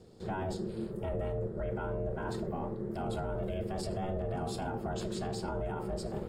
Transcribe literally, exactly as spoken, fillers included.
guys, and then we run the basketball. Those are on the defensive end, and they'll set up for success on the offensive end.